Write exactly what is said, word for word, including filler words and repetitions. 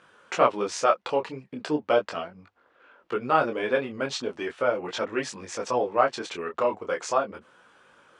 Travellers sat talking until bedtime, but neither made any mention of the affair which had recently set all Wrychester agog with excitement.